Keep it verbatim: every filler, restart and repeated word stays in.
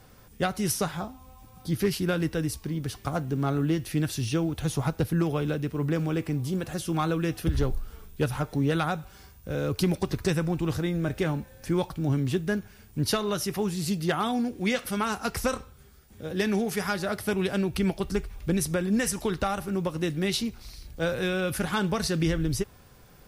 يعطيه الصحة كيفاش الى ليتا ديسبري باش قعد مع الاولاد في نفس الجو. تحسوا حتى في اللغه الى دي بروبليم ولكن ديما تحسوا مع الاولاد في الجو يضحك ويلعب. آه كيما قلت لك ثلاثه بونت والاخرين ماركاهم في وقت مهم جدا. ان شاء الله سي فوزي يزيد يعاونه ويقف معاه اكثر آه لانه هو في حاجه اكثر ولانه كيما قلت لك بالنسبه للناس الكل تعرف انه بغداد ماشي. آه آه فرحان برشا بها بالمساء.